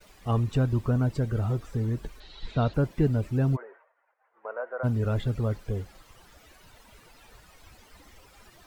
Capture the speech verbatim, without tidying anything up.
आमच्या दुकानाच्या ग्राहक सेवेत सातत्य नसल्यामुळे मला जरा निराशाच वाटतंय.